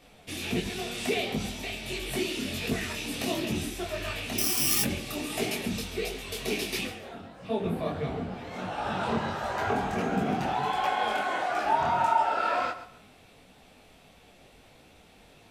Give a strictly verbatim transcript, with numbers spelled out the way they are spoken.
Hold the fuck up.